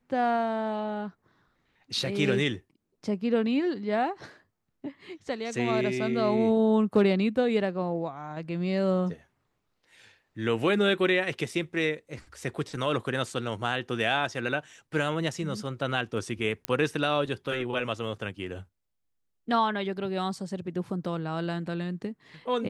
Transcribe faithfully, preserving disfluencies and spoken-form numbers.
esta Shaquille eh, O'Neal. Shaquille O'Neal, ¿ya? Salía como abrazando a Sí, un coreanito y era como, guau, qué miedo. sí. Lo bueno de Corea es que siempre es- se escucha, no, los coreanos son los más altos de Asia, bla, bla, pero aún así no Ujú. son tan altos, así que por ese lado yo estoy igual más o menos tranquilo. No, no, yo creo que vamos a hacer pitufo en todos lados, lamentablemente.